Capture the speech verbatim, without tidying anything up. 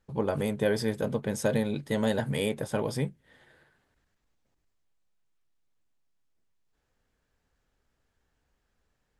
por la mente a veces de tanto pensar en el tema de las metas, algo así.